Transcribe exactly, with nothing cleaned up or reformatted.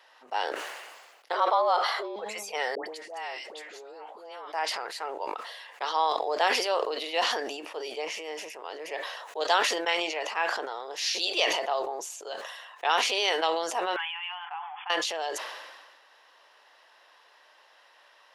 班。然后包括我之前就是在就是属于互联网大厂上过嘛，然后我当时就我就觉得很离谱的一件事情是什么，就是我当时的 manager 他可能十一点才到公司，然后十一点到公司，他慢慢悠悠的把午饭吃了。